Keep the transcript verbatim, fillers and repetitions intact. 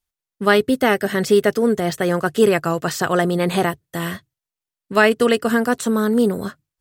Vai pitääkö hän siitä tunteesta, jonka kirjakaupassa oleminen herättää? Vai tuliko hän katsomaan minua?